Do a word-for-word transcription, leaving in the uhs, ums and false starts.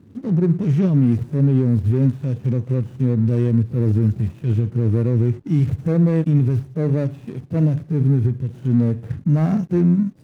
w dobrym poziomie i chcemy ją zwiększać. Rokrocznie oddajemy coraz więcej ścieżek rowerowych i chcemy inwestować w ten aktywny wypoczynek na tym